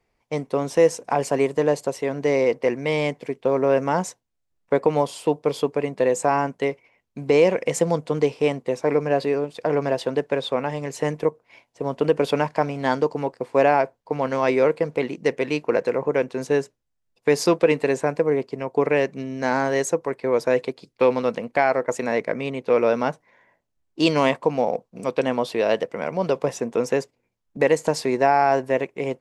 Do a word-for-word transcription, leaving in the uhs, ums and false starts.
Entonces, al salir de la estación de, del metro y todo lo demás, fue como súper, súper interesante ver ese montón de gente, esa aglomeración, aglomeración de personas en el centro, ese montón de personas caminando como que fuera como Nueva York en peli- de película, te lo juro. Entonces, fue súper interesante porque aquí no ocurre nada de eso, porque vos sabes que aquí todo el mundo anda en carro, casi nadie camina y todo lo demás. Y no es como, no tenemos ciudades de primer mundo, pues entonces ver esta ciudad, ver eh,